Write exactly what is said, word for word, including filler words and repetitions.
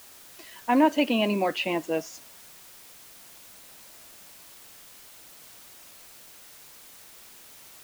I'm not taking any more chances.